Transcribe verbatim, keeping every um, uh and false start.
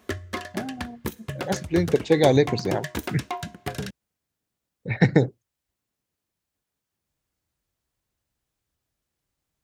أنا آسف ليه أنت بتشجع الليكرز يا عم؟